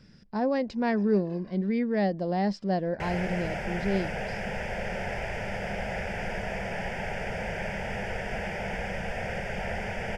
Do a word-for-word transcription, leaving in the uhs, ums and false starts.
I went to my room and reread the last letter I had had from James.